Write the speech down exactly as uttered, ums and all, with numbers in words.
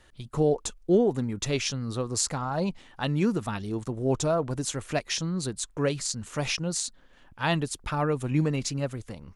He caught all the mutations of the sky, and knew the value of the water with its reflections, its grace and freshness, and its power of illuminating everything.